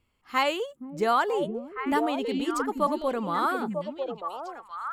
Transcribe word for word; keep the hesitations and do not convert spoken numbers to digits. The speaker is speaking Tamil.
Hi jolly! நாம இன்னைக்கு பீச்சுக்கு போக போறோமா?